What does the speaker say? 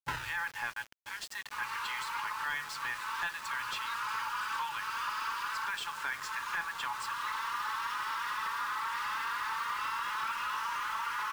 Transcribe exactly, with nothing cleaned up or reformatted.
Here in Heaven, hosted and produced by Graham Smith, Editor-in-Chief of York Calling. Special thanks to Emma Johnson.